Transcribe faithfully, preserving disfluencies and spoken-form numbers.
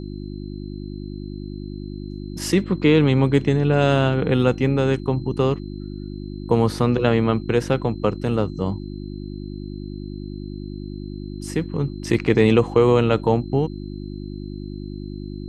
Sí, porque es el mismo que tiene la, en la tienda del computador. Como son de la misma empresa, comparten las dos. Sí, pues, si es que tenéis los juegos en la compu,